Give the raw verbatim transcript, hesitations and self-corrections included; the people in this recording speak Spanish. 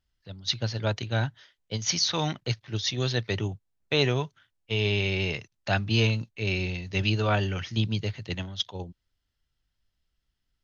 de música selvática, en sí son exclusivos de Perú, pero eh, también eh, debido a los límites que tenemos con